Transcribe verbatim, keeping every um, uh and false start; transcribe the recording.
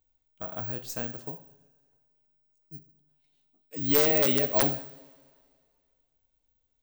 I heard you saying before. Yeah, yeah. I'll